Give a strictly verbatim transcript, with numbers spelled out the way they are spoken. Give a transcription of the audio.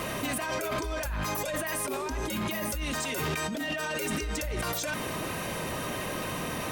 quiser procurar, pois é só aqui que existe melhores D Js.